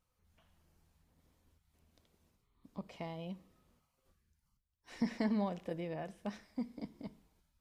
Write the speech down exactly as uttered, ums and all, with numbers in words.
Ok, molto diversa.